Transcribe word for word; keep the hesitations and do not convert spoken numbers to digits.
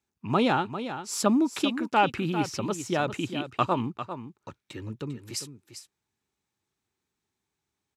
मया सम्मुखीकृताभिः समस्याभिः अहम् अत्यन्तं विस्मितः।